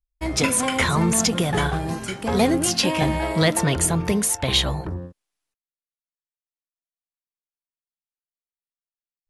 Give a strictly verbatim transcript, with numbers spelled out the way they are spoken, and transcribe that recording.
just comes together. Leonard's Chicken. Let's make something special.